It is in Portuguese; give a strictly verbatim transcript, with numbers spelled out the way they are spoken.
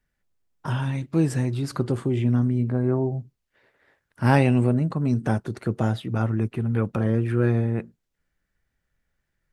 Ai, pois é, disso que eu tô fugindo, amiga. Eu. Ai, eu não vou nem comentar tudo que eu passo de barulho aqui no meu prédio. É.